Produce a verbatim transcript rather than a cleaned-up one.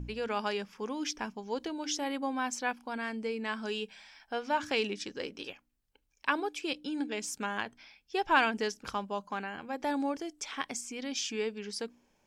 دیگه راه‌های فروش، تفاوت مشتری با مصرف کننده نهایی و خیلی چیزای دیگه. اما توی این قسمت یه پرانتز میخوام وا کنم و در مورد تأثیر شیوع ویروس